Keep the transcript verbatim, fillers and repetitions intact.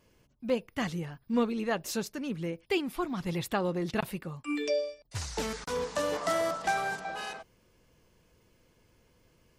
Bectalia, movilidad sostenible, te informa del estado del tráfico.